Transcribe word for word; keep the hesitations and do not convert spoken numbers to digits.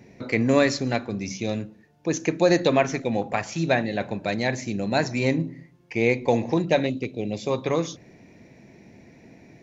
que no es una condición pues que puede tomarse como pasiva en el acompañar, sino más bien que conjuntamente con nosotros